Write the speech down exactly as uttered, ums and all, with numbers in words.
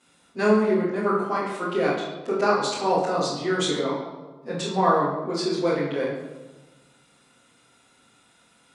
No, he would never quite forget that that was twelve thousand years ago, and tomorrow was his wedding day.